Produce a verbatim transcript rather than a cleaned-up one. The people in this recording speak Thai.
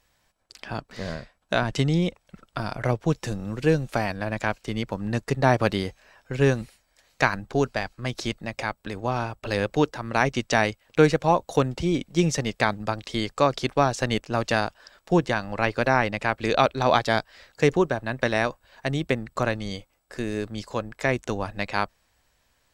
ครับทีนี้เราพูดถึงเรื่องแฟนแล้วนะครับทีนี้ผมนึกขึ้นได้พอดีเรื่องการพูดแบบไม่คิดนะครับหรือว่าเผลอพูดทำร้ายจิตใจโดยเฉพาะคนที่ยิ่งสนิทกันบางทีก็คิดว่าสนิทเราจะพูดอย่างไรก็ได้นะครับหรือเราอาจจะเคยพูดแบบนั้นไปแล้วอันนี้เป็นกรณีคือมีคนใกล้ตัวนะครับ